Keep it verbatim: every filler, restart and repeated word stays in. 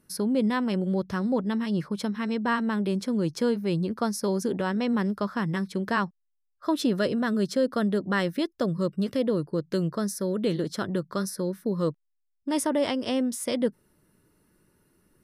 Số miền Nam ngày một tháng một năm hai nghìn không trăm hai mươi ba mang đến cho người chơi về những con số dự đoán may mắn có khả năng trúng cao. Không chỉ vậy mà người chơi còn được bài viết tổng hợp những thay đổi của từng con số để lựa chọn được con số phù hợp. Ngay sau đây anh em sẽ được